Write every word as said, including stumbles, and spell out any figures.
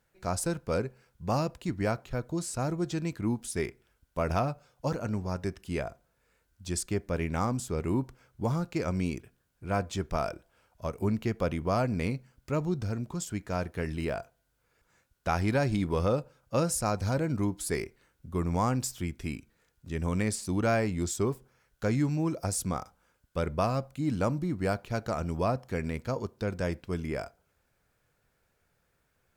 कासर पर बाब की व्याख्या को सार्वजनिक रूप से पढ़ा और अनुवादित किया, जिसके परिणाम स्वरूप वहां के अमीर, राज्यपाल और उनके परिवार ने प्रभु धर्म को स्वीकार कर लिया। ताहिरा ही वह असाधारण रूप से गुणवान स्त्री थी जिन्होंने सूरा यूसुफ कय्युमुल अस्मा पर बाब की लंबी व्याख्या का अनुवाद करने का उत्तरदायित्व लिया।